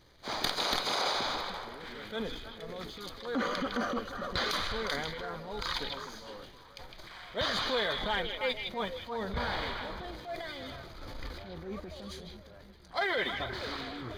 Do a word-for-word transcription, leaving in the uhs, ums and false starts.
Finish. Unload so clear. Clear. Hammer down, hold stick. Red is clear. Time eight point four nine. eight point four nine. Are you ready?